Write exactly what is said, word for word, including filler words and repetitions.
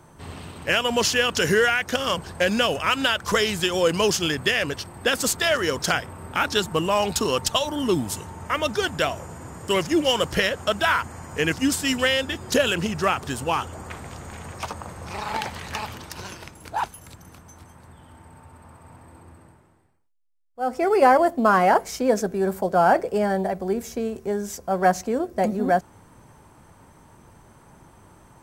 Animal shelter, here I come. And no, I'm not crazy or emotionally damaged. That's a stereotype. I just belong to a total loser. I'm a good dog. So if you want a pet, adopt. And if you see Randy, tell him he dropped his wallet. Well, here we are with Maya. She is a beautiful dog, and I believe she is a rescue that mm-hmm. you rescued.